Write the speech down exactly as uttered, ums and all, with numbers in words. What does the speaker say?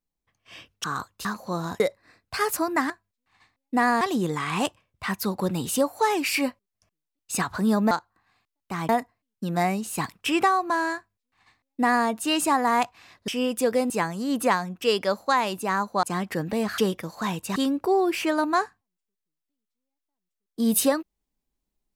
好家伙，他从哪哪里来？他做过哪些坏事？小朋友们，大家你们想知道吗？那接下来老师就跟讲一讲这个坏家伙。大家准备好这个坏家伙听故事了吗？以前